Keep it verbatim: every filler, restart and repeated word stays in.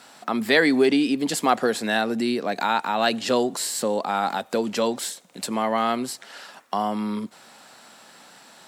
I'm very witty, even just my personality. Like, I, I like jokes, so I, I throw jokes into my rhymes. Um,